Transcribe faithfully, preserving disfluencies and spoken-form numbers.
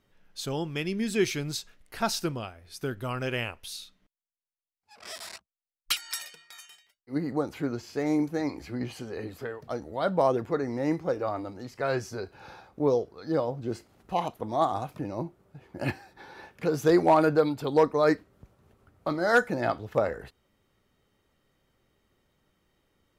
So many musicians customize their Garnet amps. We went through the same things. We used to say, why bother putting nameplate on them? These guys uh, will, you know, just pop them off, you know, because they wanted them to look like American amplifiers.